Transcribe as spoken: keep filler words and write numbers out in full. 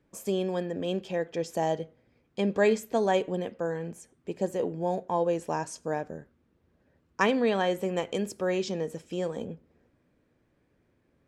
scene when the main character said, "Embrace the light when it burns, because it won't always last forever." I'm realizing that inspiration is a feeling.